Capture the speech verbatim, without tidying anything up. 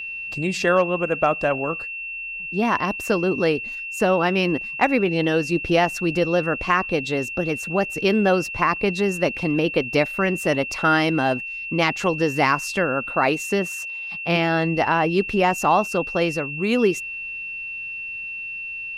Can you share a little bit about that work? Yeah, absolutely. So, I mean, everybody knows U P S, we deliver packages, but it's what's in those packages that can make a difference at a time of natural disaster or crisis. And uh, U P S also plays a really